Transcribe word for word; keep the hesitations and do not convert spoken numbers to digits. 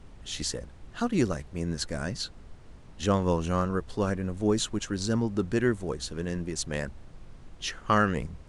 she said. "How do you like me in this guise?" Jean Valjean replied in a voice which resembled the bitter voice of an envious man. "Charming.